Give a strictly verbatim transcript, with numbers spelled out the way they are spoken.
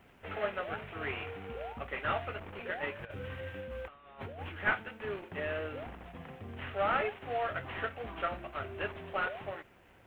Coin number three. Okay, now for the secret exit. Um, what you have to do is try for a triple jump on this platform